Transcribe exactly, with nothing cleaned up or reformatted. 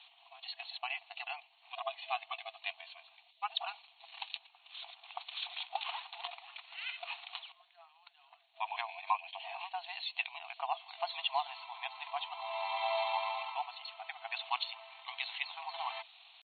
Como eu disse que esse espaguete tá quebrando. O trabalho que se faz enquanto quanto tempo é isso mesmo? Pode esperar. Vai morrer um animal no estômago? É, muitas vezes, se teve um cavalo facilmente morre nesse movimento, ele pode matar. Bom, paciência, bater com a cabeça forte sim. Como diz o Fito, vai morrer na hora.